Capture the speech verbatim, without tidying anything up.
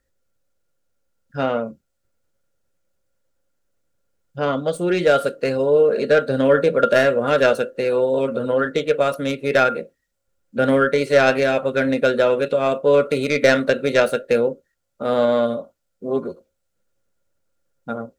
हाँ हाँ, मसूरी जा सकते हो। इधर धनोल्टी पड़ता है, वहां जा सकते हो। और धनोल्टी के पास में ही फिर आगे, धनोल्टी से आगे आप अगर निकल जाओगे तो आप टिहरी डैम तक भी जा सकते हो। आ, वो हाँ,